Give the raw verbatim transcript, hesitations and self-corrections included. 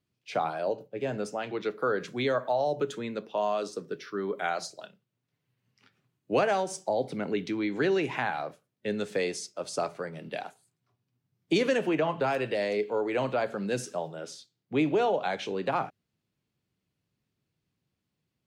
child. Again, this language of courage. We are all between the paws of the true Aslan. What else ultimately do we really have in the face of suffering and death? Even if we don't die today or we don't die from this illness, we will actually die.